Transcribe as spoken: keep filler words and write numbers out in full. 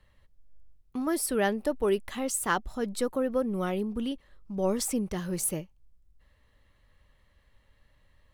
মই চূড়ান্ত পৰীক্ষাৰ চাপ সহ্য কৰিব নোৱাৰিম বুলি বৰ চিন্তা হৈছে।